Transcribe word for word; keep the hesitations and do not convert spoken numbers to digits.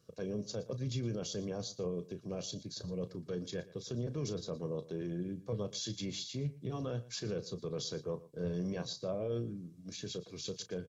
latające odwiedziły nasze miasto. Tych maszyn, tych samolotów będzie, to są nieduże samoloty, ponad trzydzieści i one przylecą do naszego miasta. Myślę, że troszeczkę